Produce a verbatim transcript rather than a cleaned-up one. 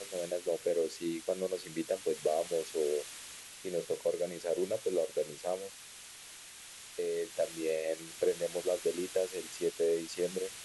las novenas no, pero sí cuando nos invitan pues vamos, o si nos toca organizar una pues la organizamos. Eh, también prendemos las velitas el siete de diciembre,